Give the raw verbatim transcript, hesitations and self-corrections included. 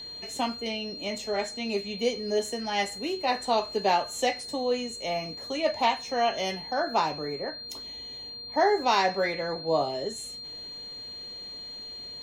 Something interesting, if you didn't listen last week, I talked about sex toys and Cleopatra and her vibrator. Her vibrator was